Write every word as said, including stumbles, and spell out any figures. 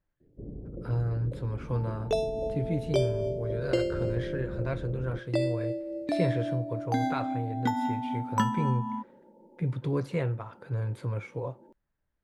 嗯，怎么说呢？这毕竟我觉得可能是很大程度上是因为现实生活中大团圆的结局可能并并不多见吧，可能这么说。